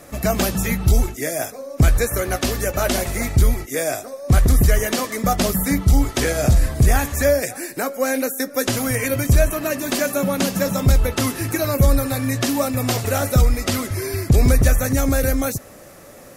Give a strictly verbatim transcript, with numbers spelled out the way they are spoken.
kama chiku, yeah. Mateso yanakuja baada kitu, yeah. Matusi hayanogi mpaka usiku, yeah. Niache, napoenda sipajui. Ile michezo nayocheza wanacheza mepedui. Kila naona unanijua na mabraza unijui. Umejaza nyama ile mash